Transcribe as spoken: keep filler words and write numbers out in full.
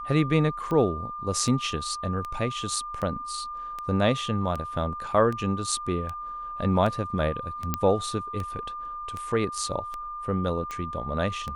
Had he been a cruel, licentious, and rapacious prince, the nation might have found courage in despair, and might have made a convulsive effort to free itself from military domination.